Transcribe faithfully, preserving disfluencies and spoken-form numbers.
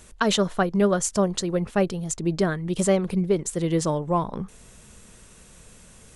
I shall fight no less staunchly when fighting has to be done, because I am convinced that it is all wrong.